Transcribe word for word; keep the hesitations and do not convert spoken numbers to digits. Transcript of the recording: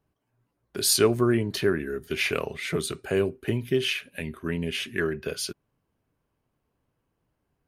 The silvery interior of the shell shows a pale pinkish and greenish iridescence.